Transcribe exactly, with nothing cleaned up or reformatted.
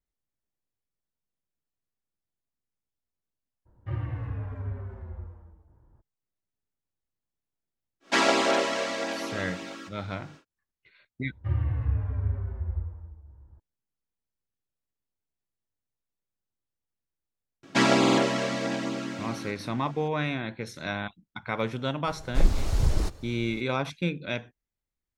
Certo. Aham. E Nossa, isso é uma boa, hein? É que, é, acaba ajudando bastante. E eu acho que é,